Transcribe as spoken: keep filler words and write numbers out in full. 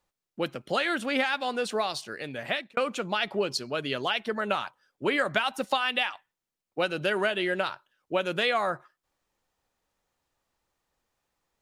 with the players we have on this roster and the head coach of Mike Woodson, whether you like him or not, we are about to find out whether they're ready or not, whether they are